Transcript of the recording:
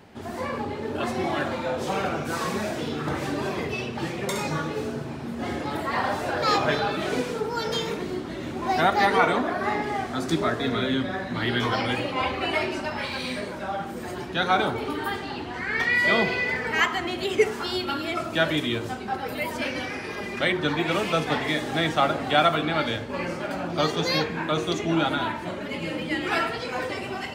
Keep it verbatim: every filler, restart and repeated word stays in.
आप क्या खा रहे हो? असली पार्टी हमारे ये भाई बहन कर रहे हैं। क्या खा रहे हो? क्यों? क्या पी रही है? भाई जल्दी करो, दस बज गए, नहीं साढ़े ग्यारह बजने वाले हैं। कल तो स्कूल कल तो स्कूल जाना है।